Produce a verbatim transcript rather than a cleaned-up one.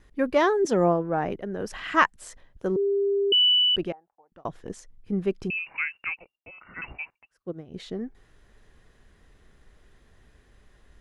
Your gowns are all right, and those hats, the began poor Dolphus, convicting exclamation.